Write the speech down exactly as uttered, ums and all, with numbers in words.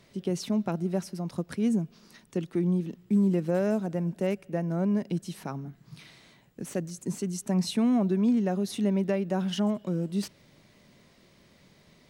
par diverses entreprises telles que Unilever, Ademtech, Danone et T-Farm. Ces distinctions, en deux mille, il a reçu la médaille d'argent euh, du